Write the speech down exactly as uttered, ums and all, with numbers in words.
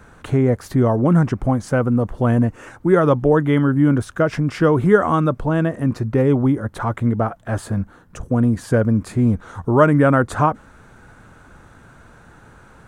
K X T R one hundred point seven The Planet. We are the board game review and discussion show here on The Planet, and today we are talking about Essen twenty seventeen. We're running down our top